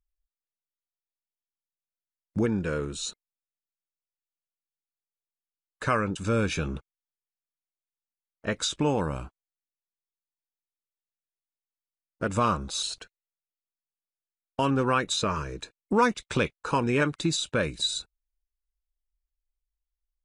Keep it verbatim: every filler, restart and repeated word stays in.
Windows. Current version. Explorer. Advanced. On the right side, right-click on the empty space.